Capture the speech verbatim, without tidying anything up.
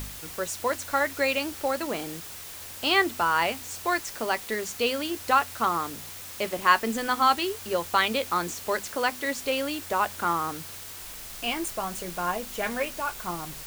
for sports card grading for the win, and by sports collectors daily dot com. If it happens in the hobby, you'll find it on sports collectors daily dot com. And sponsored by gem rate dot com.